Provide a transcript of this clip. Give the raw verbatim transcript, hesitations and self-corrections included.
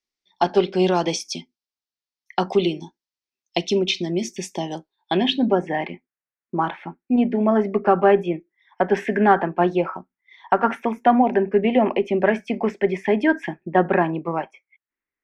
а только и радости. Акулина. Акимыч на место ставил, а наш на базаре. Марфа. Не думалось бы, кабы один, а то с Игнатом поехал. А как с толстомордым кобелем этим, прости господи, сойдется, добра не бывать.